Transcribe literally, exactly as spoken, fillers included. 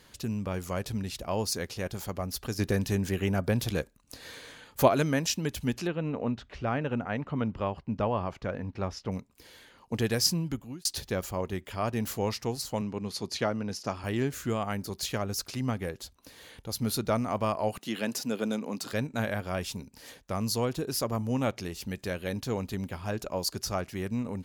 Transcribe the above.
Bei weitem nicht aus, erklärte Verbandspräsidentin Verena Bentele. Vor allem Menschen mit mittleren und kleineren Einkommen brauchten dauerhafte Entlastung. Unterdessen begrüßt der V D K den Vorstoß von Bundessozialminister Heil für ein soziales Klimageld. Das müsse dann aber auch die Rentnerinnen und Rentner erreichen. Dann sollte es aber monatlich mit der Rente und dem Gehalt ausgezahlt werden und